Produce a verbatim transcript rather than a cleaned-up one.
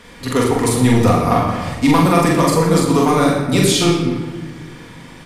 tylko jest po prostu nieudana. I mamy na tej platformie zbudowane nie trzy